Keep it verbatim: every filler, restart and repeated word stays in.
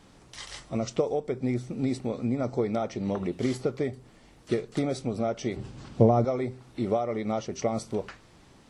a na što opet nismo ni na koji način mogli pristati, jer time smo znači lagali i varali naše članstvo